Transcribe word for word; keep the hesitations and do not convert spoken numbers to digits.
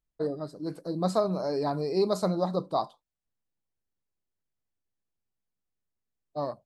ايوه مثلا مثلا يعني ايه مثلا الوحده بتاعته؟ اه